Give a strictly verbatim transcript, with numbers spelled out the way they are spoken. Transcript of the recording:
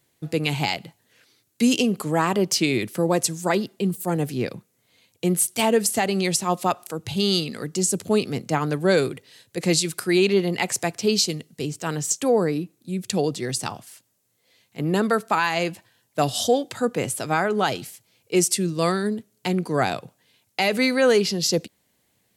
jumping ahead. Be in gratitude for what's right in front of you, instead of setting yourself up for pain or disappointment down the road because you've created an expectation based on a story you've told yourself. And number five, the whole purpose of our life is to learn and grow. Every relationship